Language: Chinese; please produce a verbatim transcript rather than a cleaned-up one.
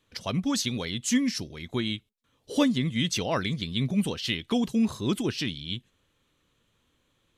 传播行为均属违规，欢迎与九二零影音工作室沟通合作事宜。